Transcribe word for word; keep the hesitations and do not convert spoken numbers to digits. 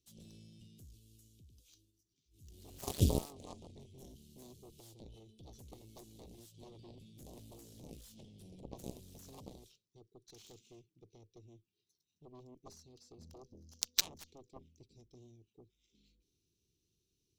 बताते हैं। अभी हम इस साइड से इसको काट के दिखाते हैं आपको।